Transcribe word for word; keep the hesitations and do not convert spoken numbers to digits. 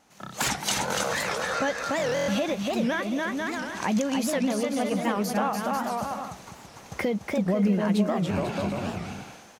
But, but, hit it, hit it. Not, not, not. I do what you said, and it looks like it bounced off. Could, could, could be magical.